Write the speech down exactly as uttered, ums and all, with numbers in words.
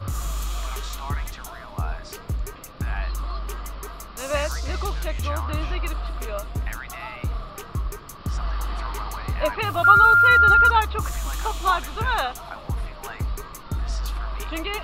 I'm starting to realize that evet, ne kokacak yol denize girip çıkıyor. Efe, baban olsaydı ne kadar çok toplardı değil mi? Çünkü